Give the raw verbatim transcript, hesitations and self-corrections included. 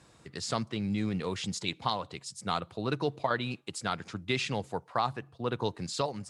is something new in ocean state politics. It's not a political party. It's not a traditional for-profit political consultancy.